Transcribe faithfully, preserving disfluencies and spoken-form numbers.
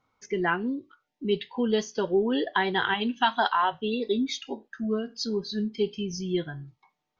Es gelang, mit Cholesterol eine einfache A B Ringstruktur zu synthetisieren.